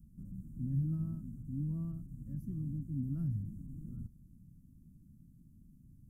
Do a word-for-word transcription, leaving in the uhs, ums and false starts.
महिला, युवा ऐसे लोगों को मिला है